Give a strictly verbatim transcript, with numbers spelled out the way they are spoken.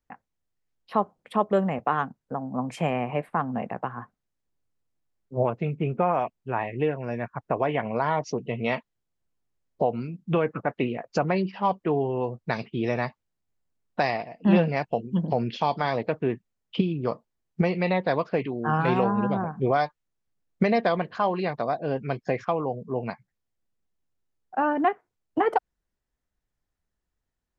ชอบชอบเรื่องไหนบ้างลองลองแชร์ให้ฟังหน่อยได้ปะคะโหจริงๆก็หลายเรื่องเลยนะครับแต่ว่าอย่างล่าสุดอย่างเงี้ยผมโดยปกติอ่ะจะไม่ชอบดูหนังผีเลยนะแต่อืมเรื่องเนี้ยผมอืมผมชอบมากเลยก็คือที่หยดไม่ไม่แน่ใจว่าเคยดูอ่ในโรงหรือเปาล่าหรือว่าไม่แน่ใจว่ามันเข้าหรือยังแต่ว่าเออมันเคยเข้าโรงโรงหนังเออน่าน่าจะ